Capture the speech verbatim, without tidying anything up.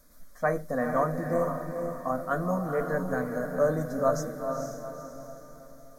Tritheledontidae are unknown later than the early Jurassic.